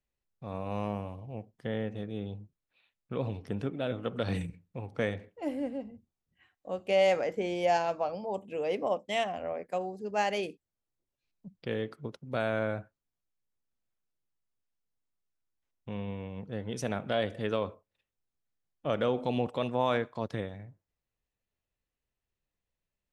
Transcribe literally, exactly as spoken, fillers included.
Ờ, ok, thế thì lỗ hổng kiến thức đã được lấp đầy. Ok. Ok, vậy thì à, vẫn một rưỡi một nha. Rồi câu thứ ba đi. Ok, câu thứ ba. Ừm, để nghĩ xem nào. Đây, thế rồi. Ở đâu có một con voi có thể